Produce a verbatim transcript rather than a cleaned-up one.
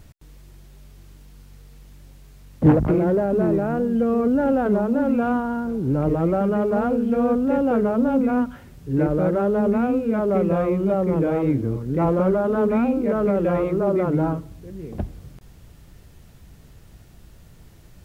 La la la la la lo la la la la la la la la la la lo la la la la la la la la la la la la la la la la la la la la la la la la.